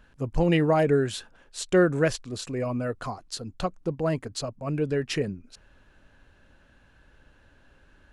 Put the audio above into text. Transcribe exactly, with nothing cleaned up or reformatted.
The Pony Riders stirred restlessly on their cots and tucked the blankets up under their chins.